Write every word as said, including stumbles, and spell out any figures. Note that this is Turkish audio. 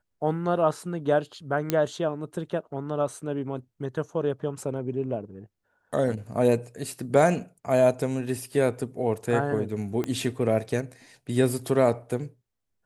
Onlar aslında ger ben gerçeği anlatırken onlar aslında bir ma- metafor yapıyorum sanabilirlerdi beni. Aynen. Hayat işte ben hayatımı riske atıp ortaya Aynen. koydum bu işi kurarken. Bir yazı tura attım.